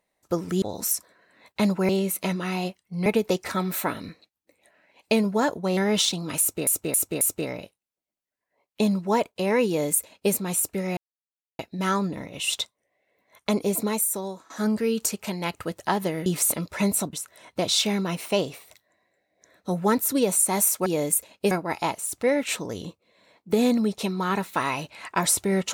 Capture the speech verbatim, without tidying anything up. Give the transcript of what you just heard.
beliefs, and where am I, where did they come from? In what way nourishing my spirit, spirit, spirit, spirit? In what areas is my spirit malnourished? And is my soul hungry to connect with other beliefs and principles that share my faith? Well, once we assess where he is, is where we're at spiritually, then we can modify our spiritual